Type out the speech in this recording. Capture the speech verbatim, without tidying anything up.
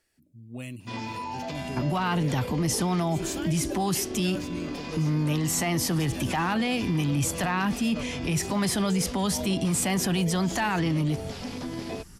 Guarda come sono disposti nel senso verticale negli strati e come sono disposti in senso orizzontale nelle